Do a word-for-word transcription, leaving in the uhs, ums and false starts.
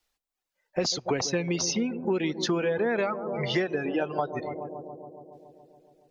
Aseggas-a Messi ur yetturar ara mgal Real Madrid.